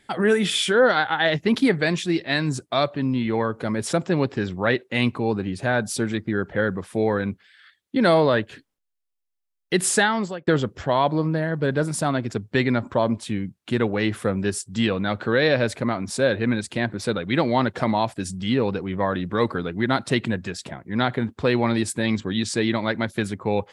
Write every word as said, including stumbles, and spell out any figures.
Not really sure. I, I think he eventually ends up in New York. Um, it's something with his right ankle that he's had surgically repaired before. And, you know, like it sounds like there's a problem there, but it doesn't sound like it's a big enough problem to get away from this deal. Now, Correa has come out and said, him and his camp have said, like, we don't want to come off this deal that we've already brokered. Like, we're not taking a discount. You're not going to play one of these things where you say you don't like my physical